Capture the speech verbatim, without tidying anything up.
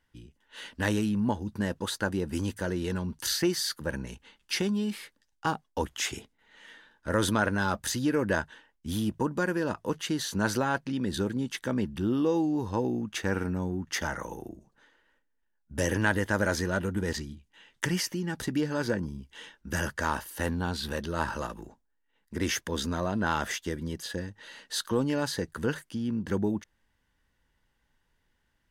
Na její mohutné postavě vynikaly jenom tři skvrny, čenich a oči. Rozmarná příroda jí podbarvila oči s nazlátlými zorničkami dlouhou černou čarou. Bernadeta vrazila do dveří. Kristýna přiběhla za ní. Velká Fena zvedla hlavu. Když poznala návštěvnice, sklonila se k vlhkým droboučkům.